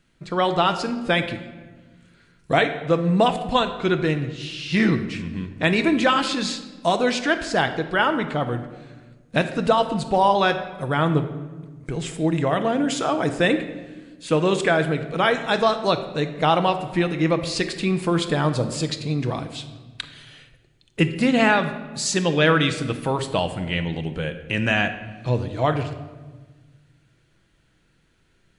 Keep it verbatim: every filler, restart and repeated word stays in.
Terrell Dodson, thank you. Right? The muffed punt could have been huge. Mm-hmm. And even Josh's other strip sack that Brown recovered, that's the Dolphins' ball at around the Bills' forty-yard line or so, I think. So those guys make – but I, I thought, look, they got him off the field. They gave up sixteen first downs on sixteen drives. It did have similarities to the first Dolphin game a little bit in that – oh, the yardage –